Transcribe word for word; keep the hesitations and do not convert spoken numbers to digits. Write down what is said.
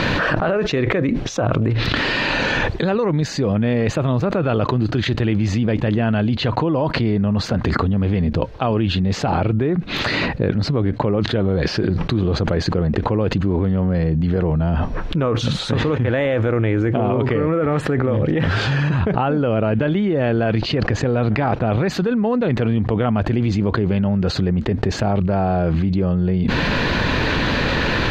alla ricerca di sardi. La loro missione è stata notata dalla conduttrice televisiva italiana Alicia Colò, che nonostante il cognome veneto ha origini sarde. Eh, non sapevo che Colò, cioè, vabbè, tu lo saprai sicuramente, Colò è tipico cognome di Verona. No, so solo che lei è veronese, come ah, okay. una delle nostre glorie. Allora, da lì la ricerca si è allargata al resto del mondo all'interno di un programma televisivo che va in onda sull'emittente sarda Video Online.